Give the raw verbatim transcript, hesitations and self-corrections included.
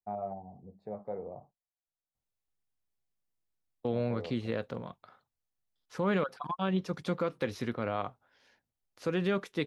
ああ、めっちゃわかるわ。わ音楽聴いてたかるわかる。りとか。そういうのがたまにちょくちょくあったりするから、それでよくて